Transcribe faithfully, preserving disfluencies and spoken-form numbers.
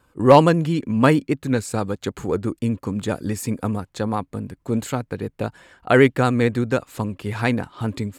ꯔꯣꯃꯥꯟꯒꯤ ꯃꯩ ꯏꯠꯇꯨꯅ ꯁꯥꯕ ꯆꯐꯨ ꯑꯗꯨ ꯏꯪ ꯀꯨꯝꯖꯥ ꯂꯤꯁꯤꯡ ꯑꯃ ꯆꯃꯥꯄꯟ ꯀꯨꯟꯊ꯭ꯔꯥ ꯇꯔꯦꯠꯇ ꯑꯔꯤꯀꯥꯃꯦꯗꯨꯗ ꯐꯪꯈꯤ ꯍꯥꯏꯅ ꯍꯟꯇꯤꯡ